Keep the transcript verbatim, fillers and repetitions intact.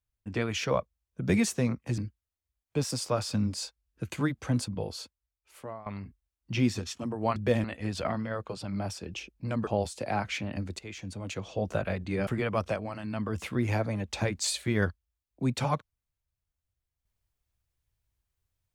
the daily show up. The biggest thing is business lessons, the three principles from Jesus. Number one, Ben, is our miracles and message. Number calls to action and invitations. I want you to hold that idea. Forget about that one. And number three, having a tight sphere. We talk